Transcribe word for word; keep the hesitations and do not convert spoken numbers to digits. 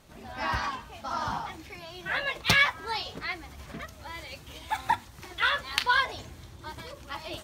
Basketball. I'm creative. I'm an athlete. I'm an athletic. I'm funny. I think.